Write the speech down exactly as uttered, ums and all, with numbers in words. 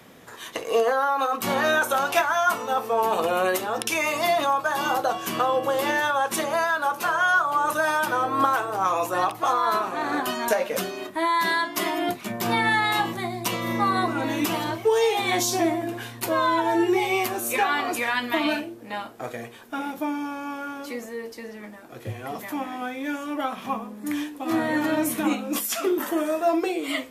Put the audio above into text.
In a place of California, king of bed, where I ten a thousand miles apart. Take it. I've been California, wishing for me. You're on, you're on my note. Okay. Choose a, choose a different note. Okay. I'll fire a heart, fire a stars to follow me.